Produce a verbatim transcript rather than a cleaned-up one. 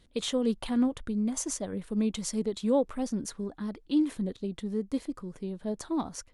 It surely cannot be necessary for me to say that your presence will add infinitely to the difficulty of her task.